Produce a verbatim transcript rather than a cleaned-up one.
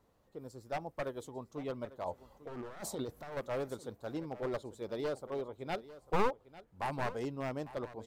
que necesitamos para que se construya el mercado. O lo hace el Estado a través del centralismo con la Subsecretaría de Desarrollo Regional, o vamos a pedir nuevamente a los